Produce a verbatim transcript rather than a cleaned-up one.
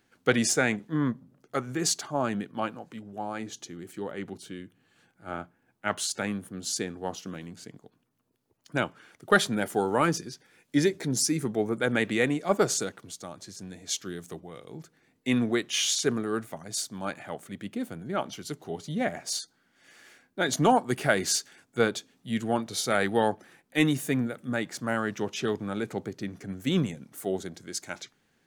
But he's saying, mm, at this time, it might not be wise to if you're able to uh, abstain from sin whilst remaining single. Now, the question therefore arises, is it conceivable that there may be any other circumstances in the history of the world in which similar advice might helpfully be given? And the answer is, of course, yes. Now, it's not the case that you'd want to say, well, anything that makes marriage or children a little bit inconvenient falls into this category.